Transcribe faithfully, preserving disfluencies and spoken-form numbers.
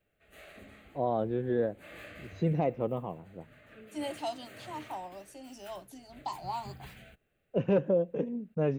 哦，就是心态调整好了是吧？心态调整太好了，现在觉得我自己能摆烂了。那